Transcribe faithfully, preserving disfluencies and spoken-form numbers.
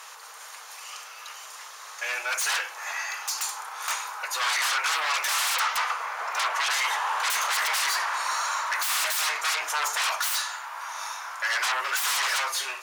And that's it. That's all you gotta do on a car. Pretty, pretty quick and easy. Exact same thing for a Fox. And now we're gonna show you how to